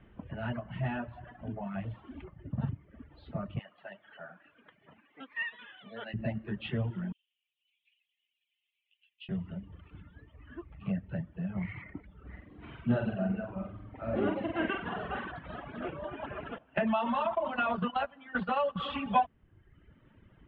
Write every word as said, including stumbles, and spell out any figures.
and I don't have a wife, so I can't thank her. And then they thank their children. Children. Can't thank them. None that I know of. Uh, and my mama, when I was eleven years old, she bought